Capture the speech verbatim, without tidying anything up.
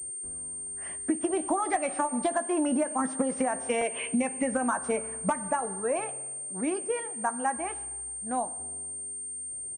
পৃথিবীর কোনো জায়গায় সব জায়গাতেই মিডিয়া কনস্পিরেসি আছে, নেপটিজম আছে, but the way we till Bangladesh, no.